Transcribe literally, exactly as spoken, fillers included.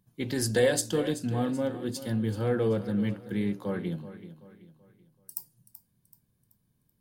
It is diastolic murmur which can be heard over the mid-pericardium.